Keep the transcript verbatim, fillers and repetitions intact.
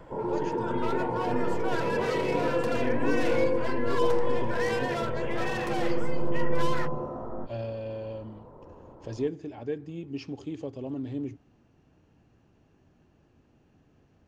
فزيادة الأعداد دي مش مخيفة طالما إن هي مش